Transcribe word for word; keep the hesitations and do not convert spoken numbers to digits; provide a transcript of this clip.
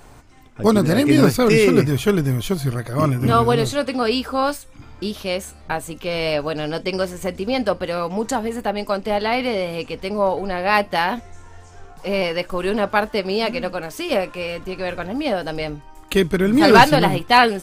Bueno, tenés miedo, no ¿sabes? Yo le tengo, yo le tengo, yo soy recagón. Le tengo no, bueno, yo no tengo hijos, hijes, así que, bueno, no tengo ese sentimiento, pero muchas veces también conté al aire desde que tengo una gata, eh, descubrí una parte mía que no conocía, que tiene que ver con el miedo también. ¿Qué? Pero el miedo salvando las distancias,